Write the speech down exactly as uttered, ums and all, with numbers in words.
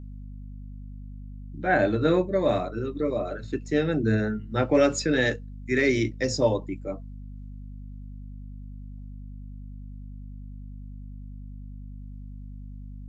Bello, devo provare, devo provare. Effettivamente è una colazione direi esotica.